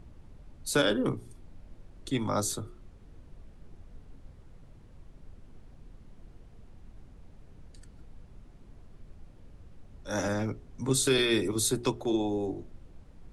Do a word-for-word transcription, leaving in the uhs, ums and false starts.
Sério? Que massa. É, você, você tocou